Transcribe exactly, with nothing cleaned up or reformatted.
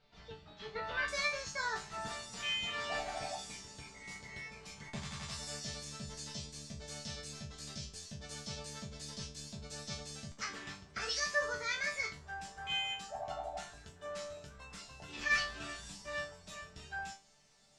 気づきませんでした。あ、ありがとうございます。はい。